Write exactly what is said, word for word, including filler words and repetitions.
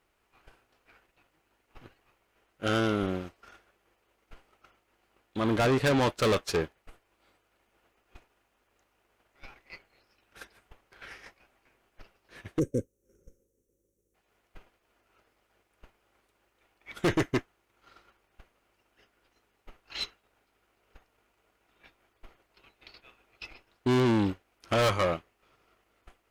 মানে গাড়ি খায় মদ চালাচ্ছে। হম, হ্যাঁ হ্যাঁ।